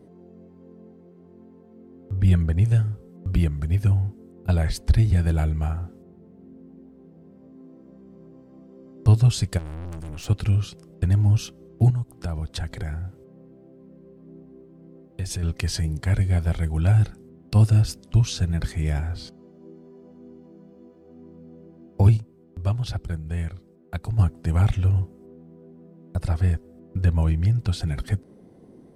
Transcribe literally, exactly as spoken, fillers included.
Bienvenida, bienvenido a la estrella del alma. Todos y cada uno de nosotros tenemos un octavo chakra. Es el que se encarga de regular todas tus energías. Hoy vamos a aprender a cómo activarlo a través de movimientos energéticos